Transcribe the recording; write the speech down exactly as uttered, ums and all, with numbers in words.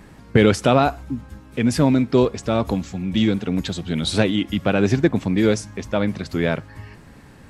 pero estaba, en ese momento estaba confundido entre muchas opciones. O sea, y, y para decirte confundido es, estaba entre estudiar